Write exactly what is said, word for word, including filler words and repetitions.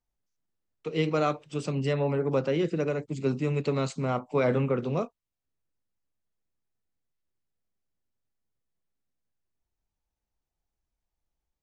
तो एक बार आप जो समझे हैं वो मेरे को बताइए, फिर अगर कुछ गलती होंगी तो मैं उसमें आपको ऐड ऑन कर दूंगा।